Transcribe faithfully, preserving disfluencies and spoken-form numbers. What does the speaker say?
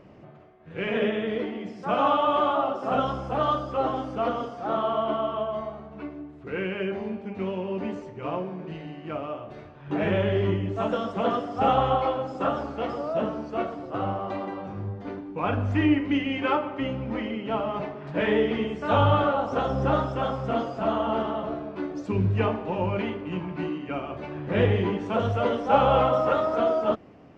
Hey, sa, sa, sa, sa, sa, sa, ferunt nobis Gaudia. Hey, sa, sa, sa, sa, sa, sa, sa, sa, farsi mira pinguia. Hey, sa, sa, sa, sa, sa, sa, sunt iam ori in via. Hey, sa, sa, sa, sa, sa, sa.